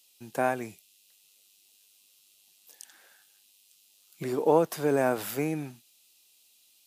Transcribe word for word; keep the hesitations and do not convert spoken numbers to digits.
מנטלי. לראות ולהבין